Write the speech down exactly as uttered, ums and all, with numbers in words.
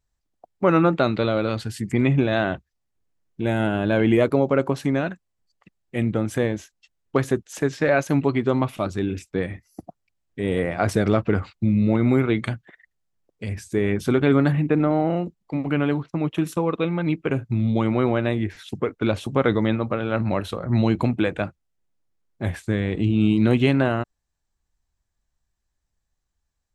Bueno, no tanto, la verdad. O sea, si tienes la, la, la habilidad como para cocinar, entonces, pues se, se, se hace un poquito más fácil este, eh, hacerla, pero es muy, muy rica. Este, solo que a alguna gente no, como que no le gusta mucho el sabor del maní, pero es muy, muy buena y es súper, te la súper recomiendo para el almuerzo. Es muy completa. Este, y no llena.